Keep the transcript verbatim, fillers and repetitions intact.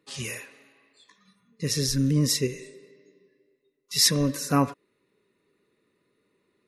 业，这是明显的生活上